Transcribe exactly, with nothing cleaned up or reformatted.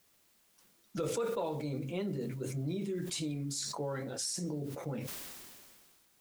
The football game ended with neither team scoring a single point.